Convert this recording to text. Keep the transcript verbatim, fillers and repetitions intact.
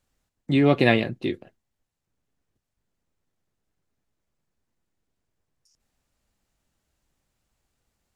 言うわけないやんっていう。